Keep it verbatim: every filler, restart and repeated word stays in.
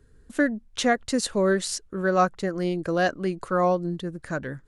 Clifford checked his horse reluctantly and gladly crawled into the cutter.